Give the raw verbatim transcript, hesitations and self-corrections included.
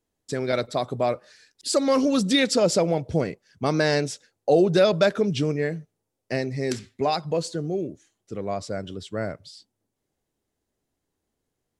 And we got to talk about someone who was dear to us at one point. My man's Odell Beckham Junior and his blockbuster move to the Los Angeles Rams.